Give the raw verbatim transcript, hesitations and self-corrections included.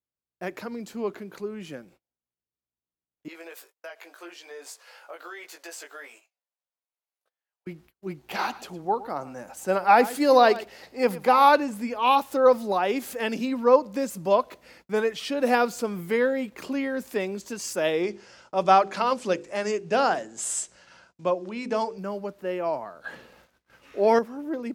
at coming to a conclusion, even if that conclusion is agree to disagree. We we got to work on this. And I feel like if God is the author of life and he wrote this book, then it should have some very clear things to say about conflict. And it does. But we don't know what they are. Or we're really